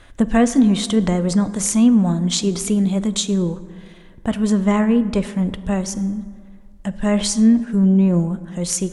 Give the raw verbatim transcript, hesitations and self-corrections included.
The person who stood there was not the same one she had seen hitherto, but was a very different person, a person who knew her secret.